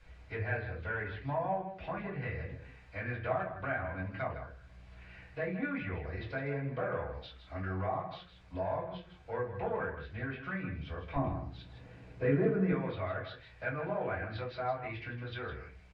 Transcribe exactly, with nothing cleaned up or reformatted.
It has a very small, pointed head and is dark brown in color. They usually stay in burrows under rocks, logs, or boards near streams or ponds. They live in the Ozarks and the lowlands of southeastern Missouri.